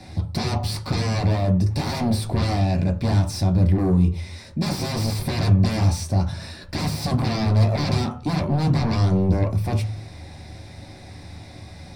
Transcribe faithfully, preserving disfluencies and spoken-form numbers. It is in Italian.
Top scored, Times Square, piazza per lui. This is Sfera e basta. Cassone, ora io mi domando, faccio